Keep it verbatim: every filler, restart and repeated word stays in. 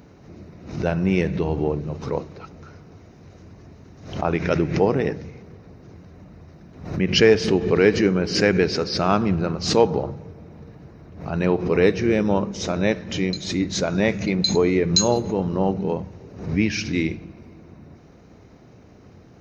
da nije dovoljno krotak. Ali kad uporedi, mi često upoređujemo sebe sa samim sobom, a ne upoređujemo sa nečim, sa nekim koji je mnogo, mnogo višlji